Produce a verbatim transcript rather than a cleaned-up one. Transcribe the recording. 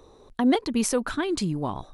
I meant to be so kind to you all.